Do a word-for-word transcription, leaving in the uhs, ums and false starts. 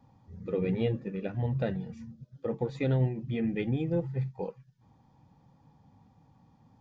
proveniente de las montañas, proporciona un bienvenido frescor.